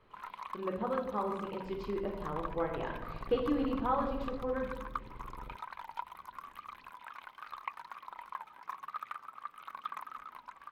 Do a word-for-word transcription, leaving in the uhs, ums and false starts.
From the Public Policy Institute of California, K Q E D politics reporter.